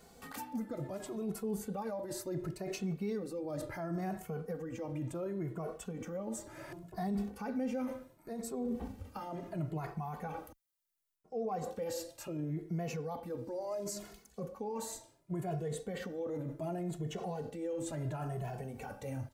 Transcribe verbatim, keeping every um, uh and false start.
We've got a bunch of little tools today. Obviously, protection gear is always paramount for every job you do. We've got two drills and tape measure, pencil, um, and a black marker. Always best to measure up your blinds, of course. We've had these special ordered at Bunnings, which are ideal, so you don't need to have any cut down.